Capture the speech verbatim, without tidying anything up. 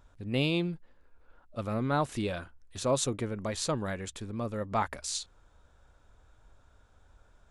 The name of Amalthea is also given by some writers to the mother of Bacchus.